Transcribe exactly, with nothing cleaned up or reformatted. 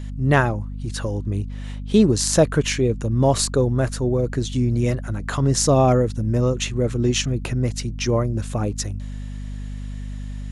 Now, he told me, he was secretary of the Moscow Metalworkers Union and a commissar of the Military Revolutionary Committee during the fighting.